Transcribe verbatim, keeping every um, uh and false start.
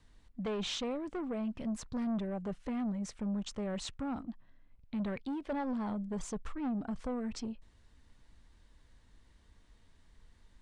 They share the rank and splendor of the families from which they are sprung, and are even allowed the supreme authority.